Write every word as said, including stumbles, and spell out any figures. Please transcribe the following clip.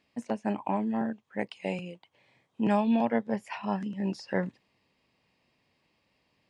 As an armoured brigade, no motor battalion served.